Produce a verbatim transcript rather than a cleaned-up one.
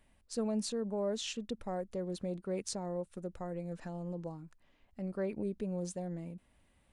So when Sir Bors should depart, there was made great sorrow for the parting of Helin le Blanc, and great weeping was there made.